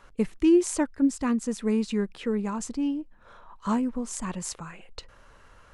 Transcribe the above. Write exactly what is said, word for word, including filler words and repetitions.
If these circumstances raise your curiosity, I will satisfy it.